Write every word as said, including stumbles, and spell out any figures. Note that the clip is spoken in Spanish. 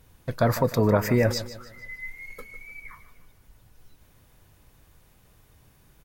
Sacar fotografías.